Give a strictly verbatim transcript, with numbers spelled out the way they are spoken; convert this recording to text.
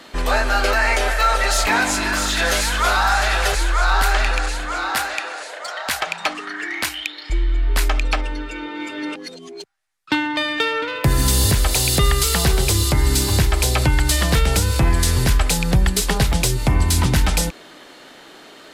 When the length of your skirts is just right, right,